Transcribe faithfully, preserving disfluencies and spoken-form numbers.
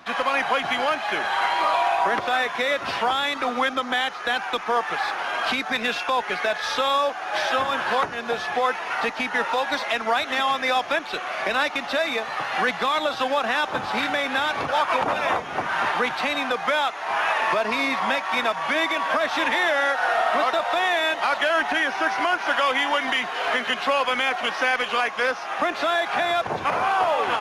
Just about any place he wants to. Prince Iaukea trying to win the match. That's the purpose. Keeping his focus. That's so, so important in this sport, to keep your focus, and right now on the offensive. And I can tell you, regardless of what happens, he may not walk away retaining the belt, but he's making a big impression here with I'll, the fans. I'll guarantee you six months ago he wouldn't be in control of a match with Savage like this. Prince Iaukea. Oh!